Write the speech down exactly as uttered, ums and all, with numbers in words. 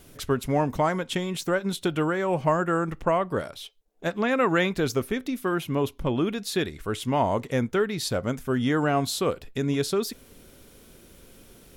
Experts warn climate change threatens to derail hard-earned progress. Atlanta ranked as the fifty-first most polluted city for smog and thirty-seventh for year-round soot in the Association